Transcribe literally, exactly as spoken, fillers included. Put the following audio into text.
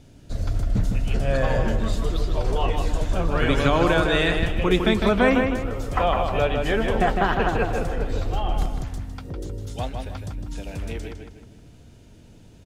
Yeah. Pretty cold out there. What do you think, Cliffy? Oh, bloody beautiful. One thing that I never